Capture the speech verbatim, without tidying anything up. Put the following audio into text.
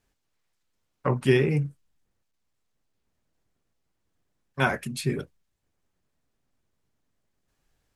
Ok. Ah, qué chido.